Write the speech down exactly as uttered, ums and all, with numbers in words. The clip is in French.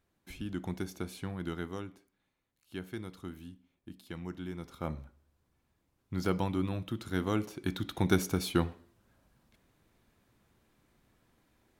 de contestation et de révolte qui a fait notre vie et qui a modelé notre âme. Nous abandonnons toute révolte et toute contestation.